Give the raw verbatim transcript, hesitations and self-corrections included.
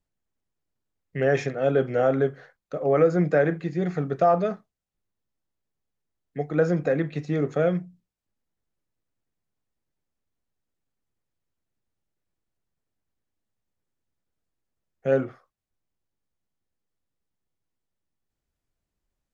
ماشي، نقلب نقلب. ط- هو لازم تقليب كتير في البتاع ده؟ ممكن لازم تقليب كتير، فاهم؟ حلو.